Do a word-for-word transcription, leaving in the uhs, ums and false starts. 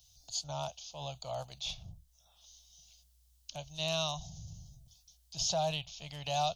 It's not full of garbage. I've now decided, figured out